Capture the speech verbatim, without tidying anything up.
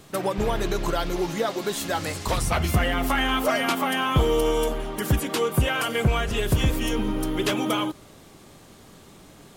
No one no one be kura me wo via go be shira me cause I be fire fire fire fire oh you fit go tia me ho age efie fie mu me dem ba